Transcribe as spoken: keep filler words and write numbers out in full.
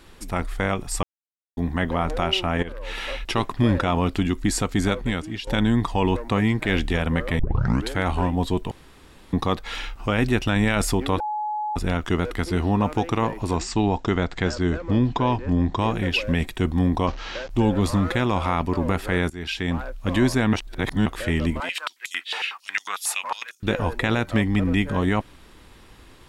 fel szakunk megváltásáért. Csak munkával tudjuk visszafizetni az Istenünk, halottaink és gyermekeink felhalmozott okkunkat. Ha egyetlen jelszót ad az elkövetkező hónapokra, az a szó a következő: munka, munka és még több munka. Dolgoznunk kell a háború befejezésén. A győzelmeseknek nők félig vívtuk ki. A nyugat szabad, de a kelet még mindig a japán